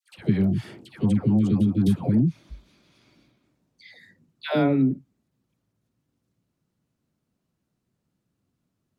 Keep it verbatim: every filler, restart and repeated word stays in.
qui avait, euh, qui avait entièrement besoin d'être formé. Euh,